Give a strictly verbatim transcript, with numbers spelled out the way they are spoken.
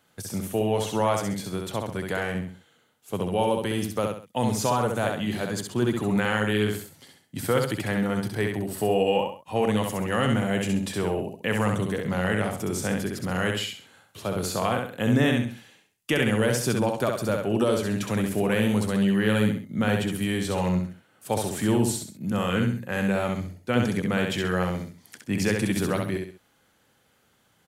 Western Force rising to the top of the game for the Wallabies. But on the side of that, you had this political narrative. You first became known to people for holding off on your own marriage until everyone could get married after the same-sex marriage plebiscite. And then getting arrested, locked up to that bulldozer in twenty fourteen was when you really made your views on fossil fuels known. And um, don't think it made your um, the executives at rugby